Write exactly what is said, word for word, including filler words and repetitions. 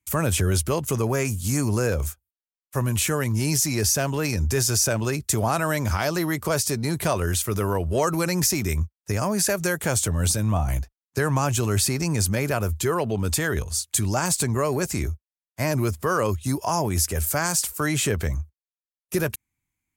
Furniture is built for the way you live. From ensuring easy assembly and disassembly to honoring highly requested new colors for their award-winning seating, they always have their customers in mind. Their modular seating is made out of durable materials to last and grow with you. And with Burrow, you always get fast, free shipping. Get up